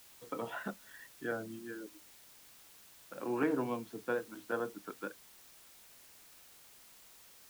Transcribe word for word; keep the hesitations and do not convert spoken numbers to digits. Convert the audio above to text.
بصراحة يعني وغيره من المسلسلات مش ده بس تصدّقي.